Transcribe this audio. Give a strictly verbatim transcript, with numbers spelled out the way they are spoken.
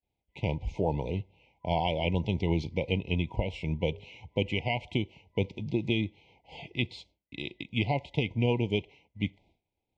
Kemp formally. Uh, I, I don't think there was any question, but but you have to. But the, the it's you have to take note of it. Be,